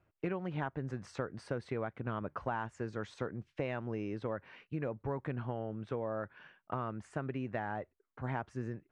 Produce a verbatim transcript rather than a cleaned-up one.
it only happens in certain socioeconomic classes or certain families or, you know, broken homes or um, somebody that perhaps isn't